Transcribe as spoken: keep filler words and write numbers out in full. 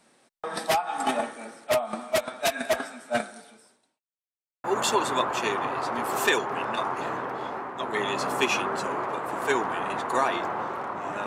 responded to me like this, um, but then ever since then it's just all sorts of opportunities. I mean, for filming, not yeah, not really as a fishing tool, but for filming, it's great.